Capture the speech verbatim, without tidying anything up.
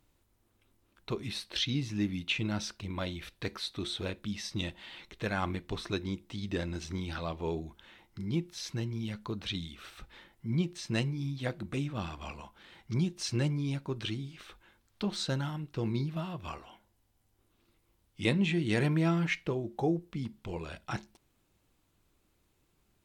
To i střízliví činasky mají v textu své písně, která mi poslední týden zní hlavou. Nic není jako dřív, nic není, jak bejvávalo, nic není jako dřív, to se nám to mívávalo. Jenže Jeremiáš tou koupí pole a